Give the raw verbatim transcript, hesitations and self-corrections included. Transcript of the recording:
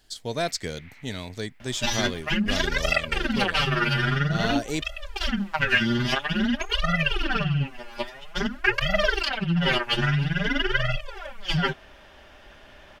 Well, that's good. You know, they, they should probably run into land. Uh, ape...